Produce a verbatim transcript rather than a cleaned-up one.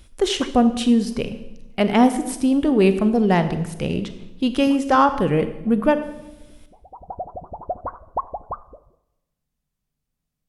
the ship on Tuesday, and as it steamed away from the landing stage, he gazed after it regretfully.